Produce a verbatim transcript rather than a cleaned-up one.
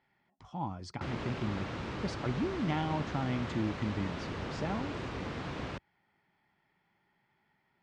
pause got me thinking, like, Chris, are you now trying to convince yourself